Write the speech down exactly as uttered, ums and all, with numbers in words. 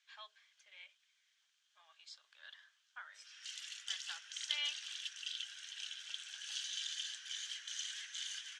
help today. Oh, he's so good. Alright, rinse out the sink.